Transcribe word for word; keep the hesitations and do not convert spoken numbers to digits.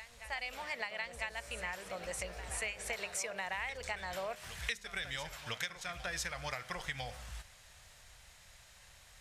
Estaremos en la gran gala final donde se, se seleccionará el ganador. Este premio lo que resalta es el amor al prójimo.